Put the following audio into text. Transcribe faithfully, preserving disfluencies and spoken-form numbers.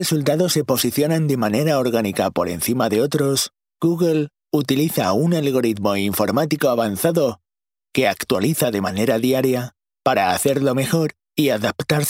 resultados se posicionan de manera orgánica por encima de otros, Google utiliza un algoritmo informático avanzado que actualiza de manera diaria para hacerlo mejor y adaptarse